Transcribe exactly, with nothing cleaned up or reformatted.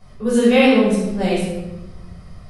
It was a very lonesome place.